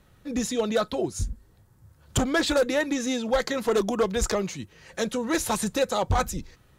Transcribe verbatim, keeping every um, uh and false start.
N D C on their toes, to make sure that the N D C is working for the good of this country and to resuscitate our party.